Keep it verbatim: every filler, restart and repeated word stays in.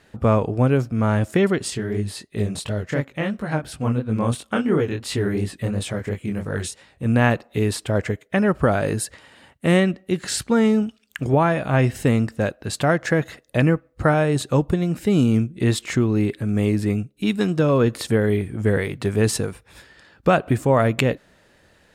about one of my favorite series in Star Trek, and perhaps one of the most underrated series in the Star Trek universe, and that is Star Trek Enterprise, and explain why I think that the Star Trek Enterprise opening theme is truly amazing, even though it's very, very divisive. But before I get